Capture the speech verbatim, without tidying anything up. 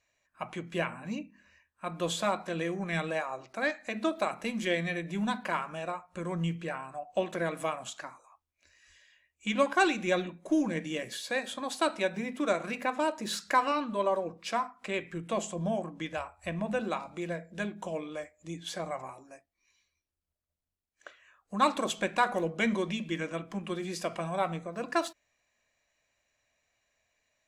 a più piani, addossate le une alle altre e dotate in genere di una camera per ogni piano, oltre al vano scala. I locali di alcune di esse sono stati addirittura ricavati scavando la roccia, che è piuttosto morbida e modellabile, del colle di Serravalle. Un altro spettacolo ben godibile dal punto di vista panoramico del castello